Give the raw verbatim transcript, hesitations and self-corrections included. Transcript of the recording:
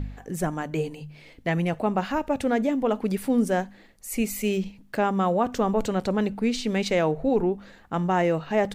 za madeni. Naamini ya kwamba hapa tuna jambo la kujifunza sisi kama watu ambao tunatamani kuishi maisha ya uhuru ambayo haya